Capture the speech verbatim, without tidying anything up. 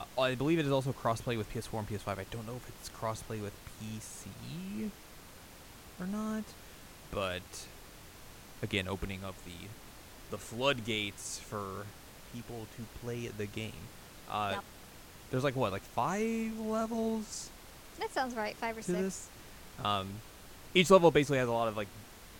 I believe it is also crossplay with P S four and P S five. I don't know if it's crossplay with P C or not, but again, opening up the the floodgates for people to play the game. Uh, yep. There's like what, like five levels? That sounds right, five or six. This? Um, each level basically has a lot of like